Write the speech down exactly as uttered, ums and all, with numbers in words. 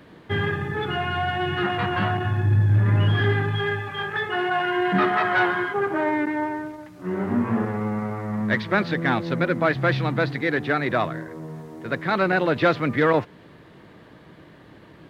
Expense account submitted by Special Investigator Johnny Dollar to the Continental Adjustment Bureau.